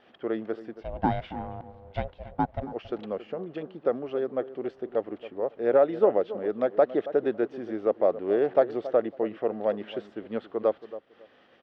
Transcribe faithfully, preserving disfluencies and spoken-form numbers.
w której inwestycja udaje się dzięki tym oszczędnościom i dzięki temu, że jednak turystyka wróciła, realizować. No jednak takie wtedy decyzje zapadły, tak zostali poinformowani wszyscy wnioskodawcy